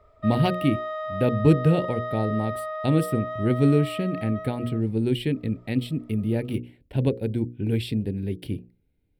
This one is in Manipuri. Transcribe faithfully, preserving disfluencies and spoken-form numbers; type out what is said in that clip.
ꯃꯍꯥꯛꯀꯤ ꯗ ꯕꯨꯗ꯭ꯙ ꯑꯣꯔ ꯀꯥꯔꯜ ꯃꯥꯔꯛꯁ ꯑꯃꯁꯨꯡ revolution and counter revolution in ancient ꯏꯟꯗꯤꯌꯥꯒꯤ ꯊꯕꯛ ꯑꯗꯨ ꯂꯣꯏꯁꯤꯟꯗꯅ ꯂꯩꯈꯤ꯫